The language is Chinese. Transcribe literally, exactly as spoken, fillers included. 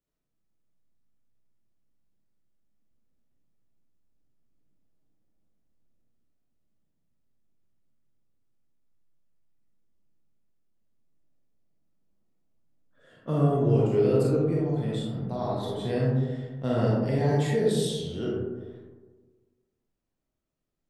嗯，我觉得这个变化肯定是很大的。首先，嗯，A I 确实